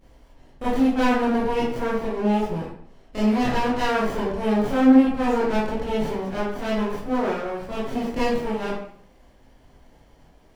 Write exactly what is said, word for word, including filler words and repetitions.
But he found them a great source of amusement, and had Aunt Allison planned so many pleasant occupations outside of school hours that she scarcely had